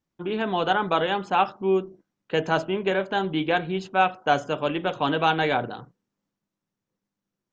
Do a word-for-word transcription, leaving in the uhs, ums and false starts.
تنبیه مادرم برایم سخت بود که تصمیم گرفتم دیگر هیچ وقت دست خالی به خانه برنگردم.